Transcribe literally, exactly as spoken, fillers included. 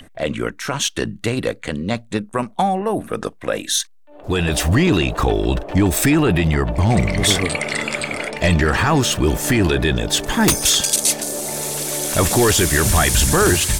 and your trusted data connected from all over the place. When it's really cold, you'll feel it in your bones, and your house will feel it in its pipes. Of course, if your pipes burst,